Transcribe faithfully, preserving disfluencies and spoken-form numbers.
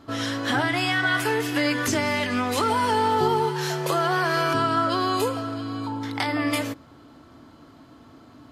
Honey, I'm a perfect ten. Whoa, whoa. And if